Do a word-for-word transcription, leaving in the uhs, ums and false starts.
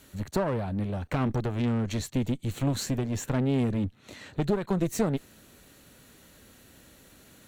Victoria, nel campo dove venivano gestiti i flussi degli stranieri. Le dure condizioni